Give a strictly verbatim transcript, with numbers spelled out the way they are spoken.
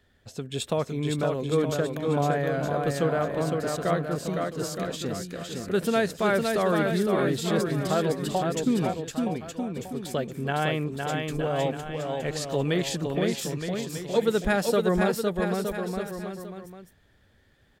Of just talking new metal, go and check my uh, episode out on Discography Discussion. But it's a nice five-star review. It's just entitled "Talk to Me." It looks like nine, nine, twelve exclamation points over the past several months.